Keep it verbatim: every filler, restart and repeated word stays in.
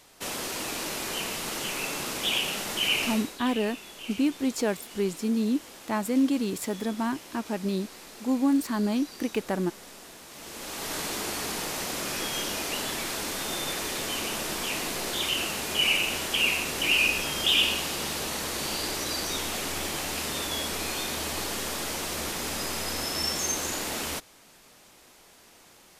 थम आरो बिब रिचार्ड्स ब्रैजिनि दाजेनगिरि सोद्रोमा आफादनि गुबुन सानै क्रिकेटारमोन।